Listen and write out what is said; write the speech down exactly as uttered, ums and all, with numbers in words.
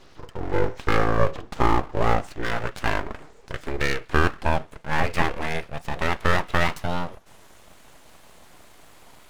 Move to the top left near the camera. There can be popped up very gently with a little tap tool.